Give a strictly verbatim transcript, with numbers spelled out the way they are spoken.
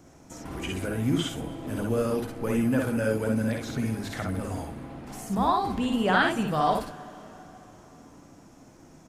which is very useful in a world where you never know when the next beam is coming along. Small B D Is evolved